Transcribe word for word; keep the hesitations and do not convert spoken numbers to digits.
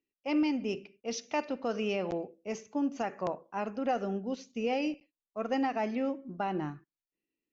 Hemendik eskatuko diegu hezkuntzako arduradun guztiei ordenagailu bana.